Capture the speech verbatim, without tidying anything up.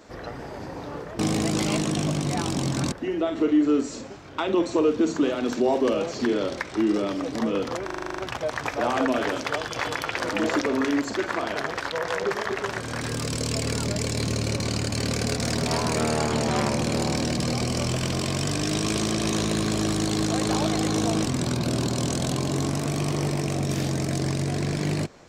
Vielen Dank für dieses eindrucksvolle Display eines Warbirds hier über dem Himmel der Anwalter. Die Supermarine Spitfire.